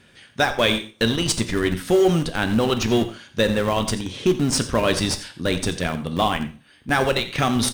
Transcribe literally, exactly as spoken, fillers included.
That way, at least if you're informed and knowledgeable, then there aren't any hidden surprises later down the line. Now, when it comes